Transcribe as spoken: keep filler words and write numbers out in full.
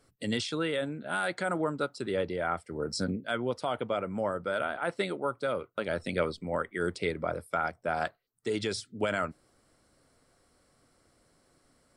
initially, and I kind of warmed up to the idea afterwards. And I will talk about it more, but I, I think it worked out. Like, I think I was more irritated by the fact that they just went out.